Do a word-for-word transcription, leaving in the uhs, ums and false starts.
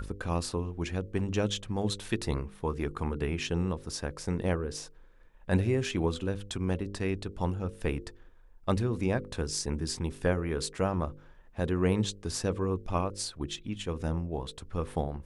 the castle which had been judged most fitting for the accommodation of the Saxon heiress, and here she was left to meditate upon her fate until the actors in this nefarious drama had arranged the several parts which each of them was to perform.